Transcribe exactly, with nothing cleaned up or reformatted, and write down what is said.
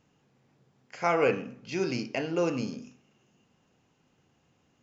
Karan Juli and Loney